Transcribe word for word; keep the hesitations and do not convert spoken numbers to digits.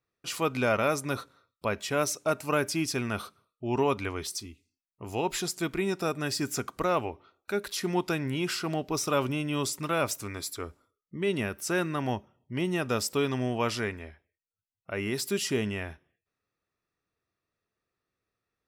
почва для разных, подчас отвратительных, уродливостей. В обществе принято относиться к праву как к чему-то низшему по сравнению с нравственностью, менее ценному, менее достойному уважения. А есть учение,